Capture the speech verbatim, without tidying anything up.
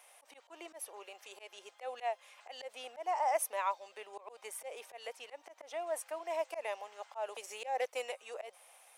في كل مسؤول في هذه الدولة الذي ملأ أسماعهم بالوعود الزائفة التي لم تتجاوز كونها كلام يقال في زيارة يؤدي